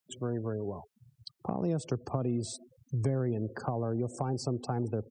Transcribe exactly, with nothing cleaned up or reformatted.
very, very well. Polyester putties vary in color. You'll find sometimes they're